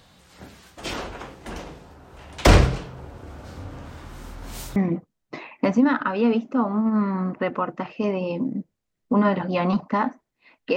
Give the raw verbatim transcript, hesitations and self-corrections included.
Mm. Encima había visto un reportaje de uno de los guionistas